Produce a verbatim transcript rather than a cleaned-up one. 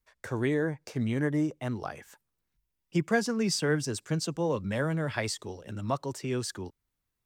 career, community, and life. He presently serves as principal of Mariner High School in the Mukilteo School.